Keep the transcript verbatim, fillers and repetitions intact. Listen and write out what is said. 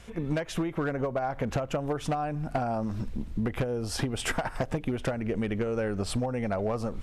next week we're going to go back and touch on verse nine um, because he was trying. I think he was trying to get me to go there this morning, and I wasn't